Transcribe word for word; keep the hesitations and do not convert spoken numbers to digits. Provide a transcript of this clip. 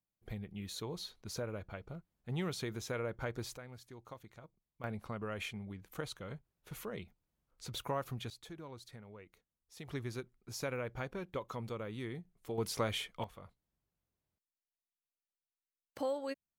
independent news source, the Saturday paper, and you'll receive the Saturday paper's stainless steel coffee cup, made in collaboration with Fresco, for free. Subscribe from just two dollars ten a week. Simply visit thesaturdaypaper.com.au forward slash offer. Paul, with